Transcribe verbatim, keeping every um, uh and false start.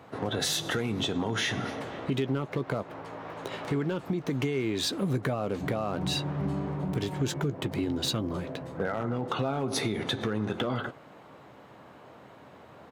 What a strange emotion. He did not look up. He would not meet the gaze of the god of gods. But it was good to be in the sunlight. There are no clouds here to bring the dark.